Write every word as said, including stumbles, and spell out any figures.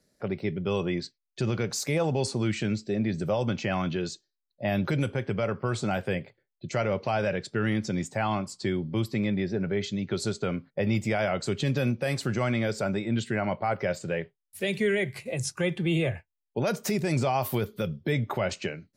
capabilities to look at scalable solutions to India's development challenges, and couldn't have picked a better person, I think, to try to apply that experience and these talents to boosting India's innovation ecosystem at Niti Aayog. So Chintan, thanks for joining us on the Industry Nama podcast today. Thank you, Rick. It's great to be here. Well, let's tee things off with the big question.